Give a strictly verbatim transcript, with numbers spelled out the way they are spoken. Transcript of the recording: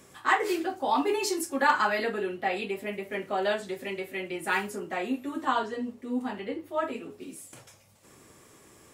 And దీంట్లో combinations కూడా available ఉంటాయి. Different different colours, different different designs ఉంటాయి. Two thousand two hundred and forty rupees.